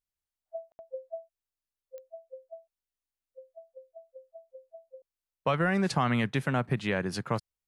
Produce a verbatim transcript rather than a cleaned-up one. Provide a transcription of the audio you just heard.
By varying the timing of different arpeggiators across